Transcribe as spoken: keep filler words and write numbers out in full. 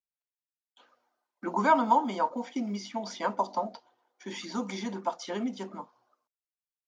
Le Gouvernement m'ayant confié une mission si importante, je suis obligé de partir immédiatement.